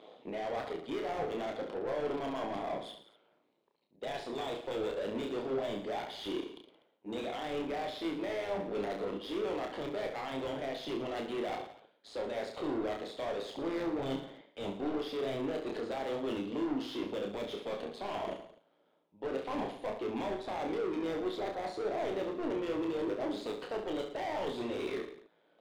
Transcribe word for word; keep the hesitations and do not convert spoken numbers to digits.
Now I could get out and I could parole to my mama's house. That's life for a, a nigga who ain't got shit. Nigga, I ain't got shit now. When I go to jail and I come back, I ain't gonna have shit when I get out. So that's cool. I can start at square one and bullshit ain't nothing because I didn't really lose shit but a bunch of fucking time. But if I'm a fucking multi-millionaire, which like I said, I ain't never been a millionaire, I'm just a couple of thousandaire.